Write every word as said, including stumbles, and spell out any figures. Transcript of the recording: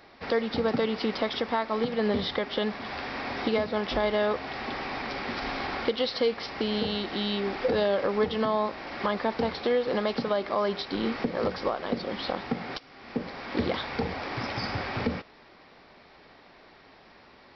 thirty-two by thirty-two texture pack. I'll leave it in the description if you guys want to try it out. It just takes the, the original Minecraft textures and it makes it like all H D, and it looks a lot nicer, so yeah.